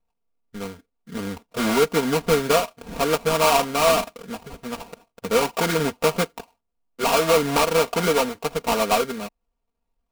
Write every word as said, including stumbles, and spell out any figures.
من من قوته الموسم ده خلى نوعا ما نحس بنفسه. هو كل متفق لأول مرة كل يبقى متفق على لعيب